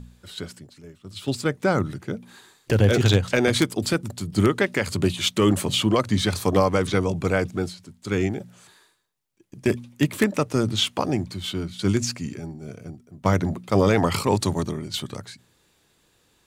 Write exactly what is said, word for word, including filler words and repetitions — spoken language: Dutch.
F zestien te leveren. Dat is volstrekt duidelijk, hè? Dat heeft hij gezegd. En hij zit ontzettend te druk. Hij krijgt een beetje steun van Sunak. Die zegt van, nou, wij zijn wel bereid mensen te trainen. De, ik vind dat de, de spanning tussen Zelensky en, uh, en Biden kan alleen maar groter worden door dit soort acties.